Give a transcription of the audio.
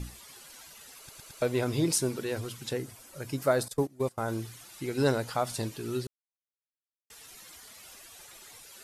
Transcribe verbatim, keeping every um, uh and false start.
Og vi ham hele tiden på det her hospital. Og der gik faktisk to uger fra han fik at vide, at han havde kræft, til han døde.